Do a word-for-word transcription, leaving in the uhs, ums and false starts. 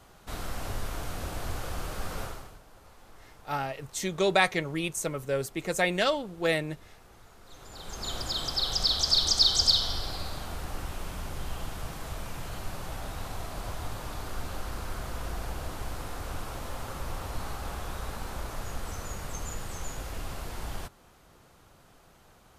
uh, to go back and read some of those, because I know when